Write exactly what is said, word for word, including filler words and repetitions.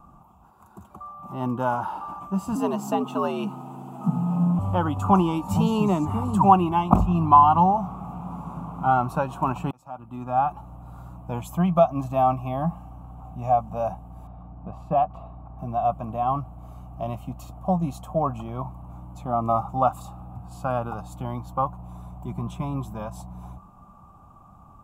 And uh, this is an essentially every twenty eighteen and twenty nineteen model. Um, so I just want to show you how to do that. There's three buttons down here. You have the, the set and the up and down. And if you pull these towards you, it's here on the left side of the steering spoke, you can change this.